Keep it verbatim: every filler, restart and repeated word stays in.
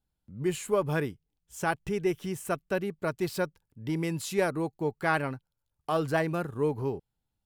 विश्वभरी साट्ठीदेखि सत्तरी प्रतिसत डिमेन्सिया रोगको कारण अल्जाइमर रोग हो।